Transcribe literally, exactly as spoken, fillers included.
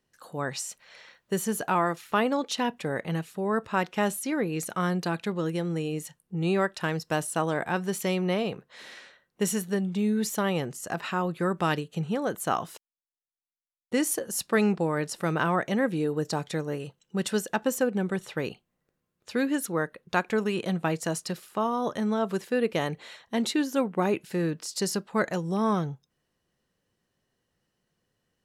course. This is our final chapter in a four-podcast series on Doctor William Li's New York Times bestseller of the same name. This is the new science of how your body can heal itself. This springboards from our interview with Doctor Li, which was episode number three. Through his work, Doctor Li invites us to fall in love with food again and choose the right foods to support a long,